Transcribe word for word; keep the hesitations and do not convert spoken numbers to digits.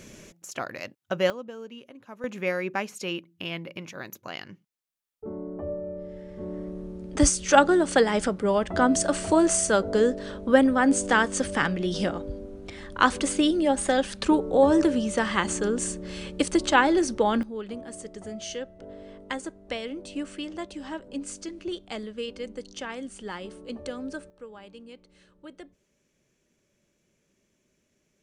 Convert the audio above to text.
started. Availability and coverage vary by state and insurance plan. The struggle of a life abroad comes a full circle when one starts a family here. After seeing yourself through all the visa hassles, if the child is born holding a citizenship, as a parent you feel that you have instantly elevated the child's life in terms of providing it with the